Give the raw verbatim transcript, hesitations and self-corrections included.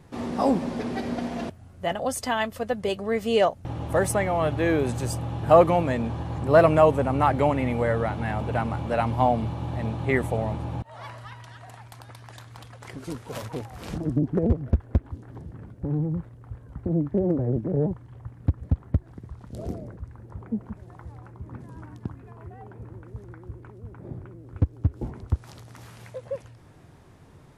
Oh. Then it was time for the big reveal. First thing I want to do is just hug them and let them know that I'm not going anywhere right now, that I'm, that I'm home and here for them.